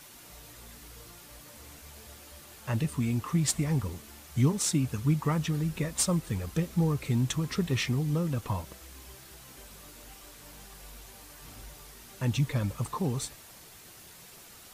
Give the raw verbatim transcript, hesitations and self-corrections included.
And if we increase the angle, you'll see that we gradually get something a bit more akin to a traditional Lollapop. And you can, of course,